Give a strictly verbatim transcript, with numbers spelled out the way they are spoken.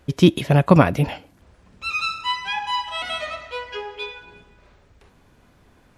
Ti Ivana Komadin.